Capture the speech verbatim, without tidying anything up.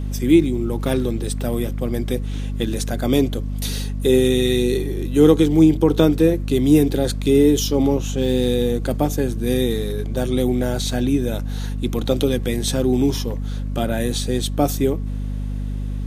civil y un local donde está hoy actualmente el destacamento. Eh, yo creo que es muy importante que mientras que somos eh, capaces de darle una salida y por tanto de pensar un uso para ese espacio,